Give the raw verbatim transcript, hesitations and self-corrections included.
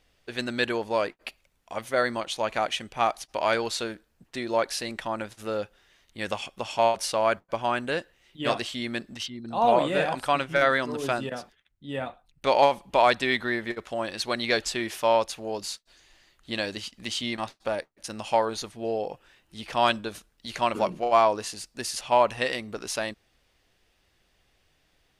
within the middle of like I very much like action packed, but I also do like seeing kind of the you know the the hard side behind it, you know, Yeah. the human the human Oh part of it. yeah, I'm kind of absolutely. Human very on the stories. Yeah. fence. Yeah. But I've, but I do agree with your point is when you go too far towards you know the the human aspect and the horrors of war, you kind of you kind of like wow, this is this is hard hitting, but at the same